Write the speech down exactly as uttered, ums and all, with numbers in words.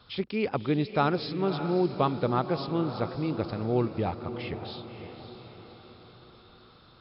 شکی افغانستانس مز موٗد بم دھماکس منٛز زخمی گژھن وول بیٛاکھ اکھ شخص۔